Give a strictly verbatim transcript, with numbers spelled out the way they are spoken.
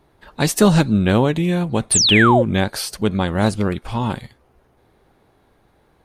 I still have no idea what to do next with my Raspberry Pi.